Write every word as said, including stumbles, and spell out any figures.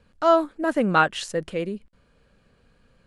"Oh, nothing much," said Katy.